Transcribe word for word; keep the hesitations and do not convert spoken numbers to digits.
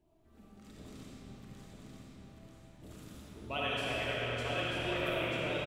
Vale, o sea, que la persona